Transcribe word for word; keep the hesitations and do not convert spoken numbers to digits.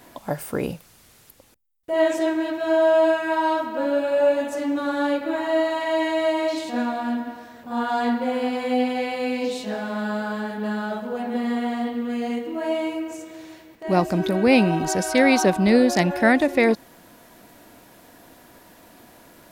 are free. There's a river of birds in migration, a nation of women with wings. There's Welcome to Wings, a series of news and current affairs